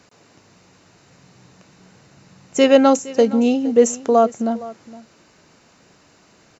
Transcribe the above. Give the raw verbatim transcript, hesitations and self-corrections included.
девяносто дней бесплатно